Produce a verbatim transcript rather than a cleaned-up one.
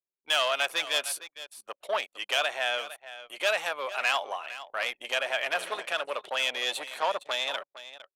No, and I think that's the point. You gotta have you gotta have a, an outline, right? You gotta have, and that's really kind of what a plan is. You can call it a plan or